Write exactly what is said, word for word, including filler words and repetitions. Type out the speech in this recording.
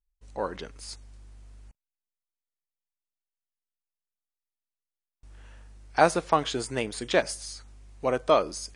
Origins. As the function's name suggests, what it does